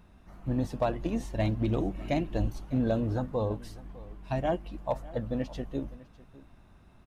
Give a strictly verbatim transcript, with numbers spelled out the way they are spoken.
Municipalities rank below cantons in Luxembourg's hierarchy of administrative